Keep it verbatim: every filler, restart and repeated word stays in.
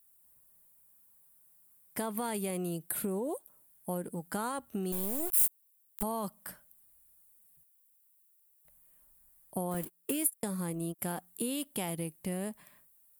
Kawa यानी crow और ukap means hawk। और इस कहानी का एक कैरेक्टर